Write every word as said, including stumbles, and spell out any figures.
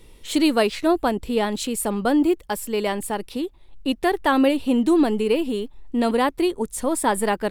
श्री वैष्णवपंथीयांशी संबंधित असलेल्यांसारखी इतर तामीळ हिंदू मंदिरेही नवरात्री उत्सव साजरा करतात.